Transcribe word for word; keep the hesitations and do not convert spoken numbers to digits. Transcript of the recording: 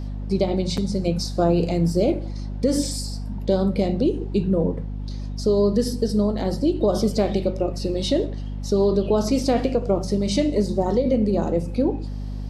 the dimensions in x, y and z, this term can be ignored. So this is known as the quasi-static approximation. So the quasi-static approximation is valid in the R F Q